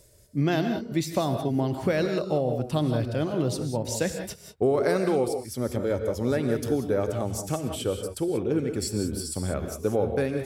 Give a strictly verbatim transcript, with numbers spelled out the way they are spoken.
Men visst fan får man skäll av tandläkaren alldeles oavsett. Och ändå, som jag kan berätta, som länge trodde att hans tandkött tålde hur mycket snus som helst. Det var Bengt